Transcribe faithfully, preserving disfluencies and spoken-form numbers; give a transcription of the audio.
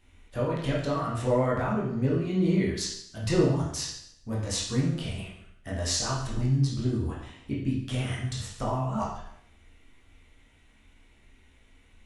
So it kept on for about a million years, until once, when the spring came and the south winds blew, it began to thaw up.